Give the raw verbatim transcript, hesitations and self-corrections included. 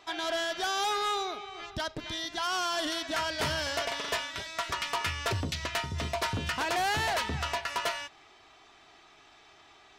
रे जाऊं टपकी जाही जले हेलो